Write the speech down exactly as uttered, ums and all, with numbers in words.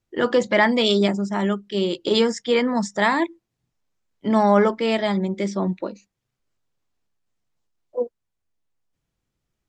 lo que esperan de ellas, o sea, lo que ellos quieren mostrar, no lo que realmente son, pues.